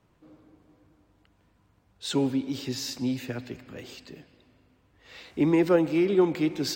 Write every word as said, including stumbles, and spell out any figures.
so wie ich es nie fertig brächte. Im Evangelium geht es